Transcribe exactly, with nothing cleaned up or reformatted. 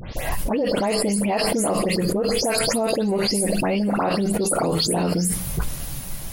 Alle dreizehn Kerzen auf der Geburtstagstorte musste ich mit einem Atemzug ausblasen.